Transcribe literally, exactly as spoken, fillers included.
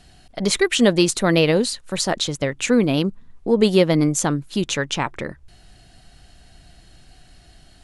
A description of these tornadoes, for such is their true name, will be given in some future chapter.